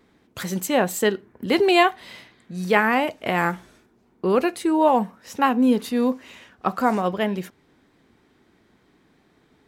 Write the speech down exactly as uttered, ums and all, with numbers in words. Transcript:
præsentere os selv lidt mere. Jeg er otteogtyve år, snart niogtyve, og kommer oprindeligt